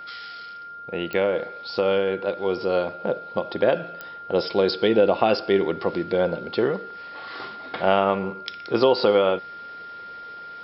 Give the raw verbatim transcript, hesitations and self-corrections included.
There you go. So that was uh, not too bad. At a slow speed, at a high speed it would probably burn that material. Um, there's also a